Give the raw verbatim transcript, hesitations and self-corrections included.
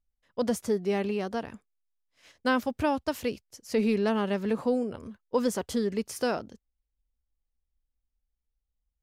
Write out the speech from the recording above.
och dess tidigare ledare. När han får prata fritt så hyllar han revolutionen och visar tydligt stöd